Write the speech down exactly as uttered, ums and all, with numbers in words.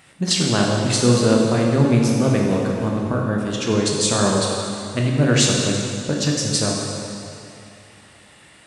Mister Lamb bestows a by no means loving look upon the partner of his joys and sorrows, and he mutters something, but checks himself.